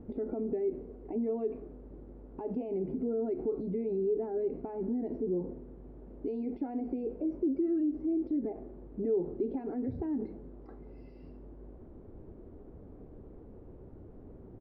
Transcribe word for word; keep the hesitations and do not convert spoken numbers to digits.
her comes out, and you're like, again, and people are like, what are you doing? You ate that about five minutes ago. Then you're trying to say, it's the gooey centre bit. No, they can't understand.